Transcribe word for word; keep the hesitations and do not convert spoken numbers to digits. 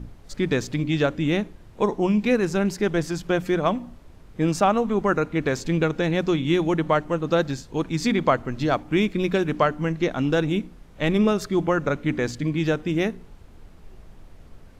उसकी टेस्टिंग की जाती है और उनके रिजल्ट्स के बेसिस पे फिर हम इंसानों के ऊपर रख के टेस्टिंग करते हैं। तो ये वो डिपार्टमेंट होता है जिस और इसी डिपार्टमेंट जी आप प्री क्लिनिकल डिपार्टमेंट के अंदर ही एनिमल्स के ऊपर ड्रग की टेस्टिंग की जाती है।